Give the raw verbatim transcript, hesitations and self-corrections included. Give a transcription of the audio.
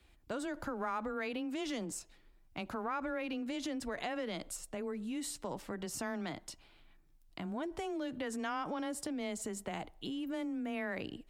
Those are corroborating visions. And corroborating visions were evidence. They were useful for discernment. And one thing Luke does not want us to miss is that even Mary,